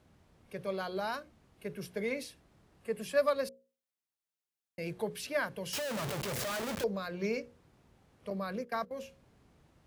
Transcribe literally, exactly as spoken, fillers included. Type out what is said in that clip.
και το Λαλά και τους τρεις και τους έβαλες. Η κοψιά, το σώμα, το κεφάλι, το μαλλί, το μαλλί κάπως